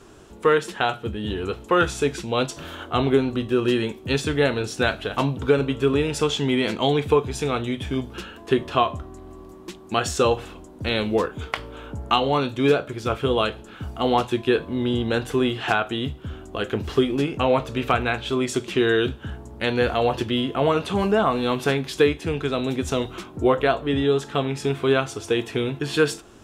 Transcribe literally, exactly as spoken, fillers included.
first half of the year, the first six months, I'm gonna be deleting Instagram and Snapchat. I'm gonna be deleting social media and only focusing on YouTube, TikTok, myself, and work. I want to do that because I feel like I want to get me mentally happy, like completely. I want to be financially secured, and then I want to be, I want to tone down, you know what I'm saying? Stay tuned because I'm gonna get some workout videos coming soon for y'all, so stay tuned. It's just,